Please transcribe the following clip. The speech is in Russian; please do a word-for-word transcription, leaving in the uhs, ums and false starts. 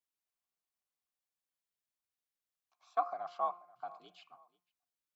Все хорошо, отлично.